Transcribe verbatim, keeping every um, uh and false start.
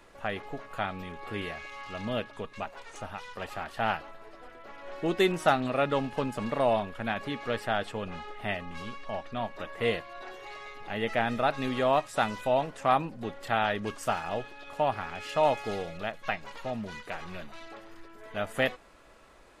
ภัยคุกคามนิวเคลียร์ละเมิดกฎบัตรสหประชาชาติปูตินสั่งระดมพลสำรองขณะที่ประชาชนแห่หนีออกนอกประเทศอัยการรัฐนิวยอร์กสั่งฟ้องทรัมป์บุตรชายบุตรสาวข้อหาฉ้อโกงและแต่งข้อมูลการเงินและเฟด